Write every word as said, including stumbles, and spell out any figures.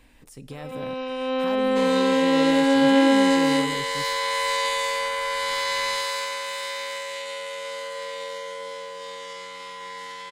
together. How do you use your relationship?